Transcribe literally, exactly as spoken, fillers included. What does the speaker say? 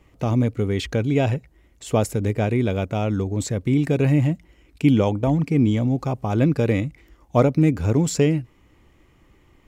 तह में प्रवेश कर लिया है। स्वास्थ्य अधिकारी लगातार लोगों से अपील कर रहे हैं कि लॉकडाउन के नियमों का पालन करें और अपने घरों से